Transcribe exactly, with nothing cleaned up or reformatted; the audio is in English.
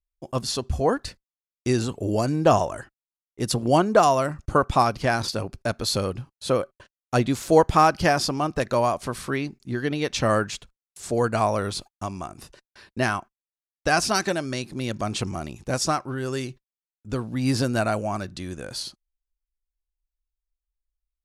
of support is one dollar. It's one dollar per podcast episode. So I do four podcasts a month that go out for free. You're going to get charged four dollars a month. Now, that's not going to make me a bunch of money. That's not really the reason that I want to do this.